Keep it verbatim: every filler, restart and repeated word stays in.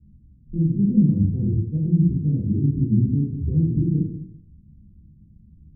In a given month, over seventy percent of LinkedIn users don't visit